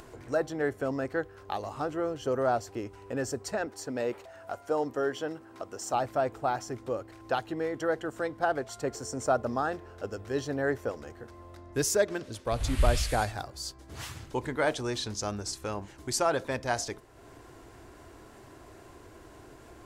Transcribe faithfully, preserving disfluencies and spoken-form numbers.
of legendary filmmaker Alejandro Jodorowsky in his attempt to make a film version of the sci-fi classic book. Documentary director Frank Pavich takes us inside the mind of the visionary filmmaker. This segment is brought to you by Sky House. Well, congratulations on this film. We saw it at Fantastic